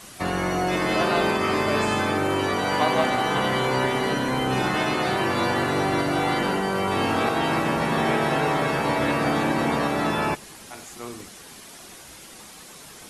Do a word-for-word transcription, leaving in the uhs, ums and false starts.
And slowly.